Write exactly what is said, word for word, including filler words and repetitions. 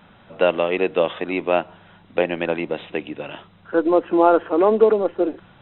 دلایل داخلی و بین‌المللی بستگی داره. خدمت شما را سلام دارم.